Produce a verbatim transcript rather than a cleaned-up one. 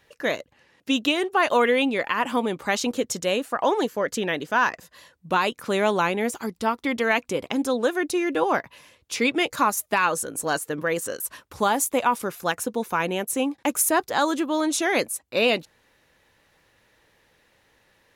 secret. Begin by ordering your at-home impression kit today for only fourteen ninety-five. Byte Clear aligners are doctor-directed and delivered to your door. Treatment costs thousands less than braces. Plus, they offer flexible financing, accept eligible insurance, and